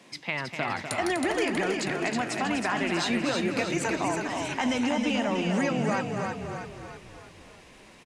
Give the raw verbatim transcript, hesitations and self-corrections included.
Pants are. And they're really a go-to. And what's funny about it is you will. You'll get these at home, and then you'll be in a real rut.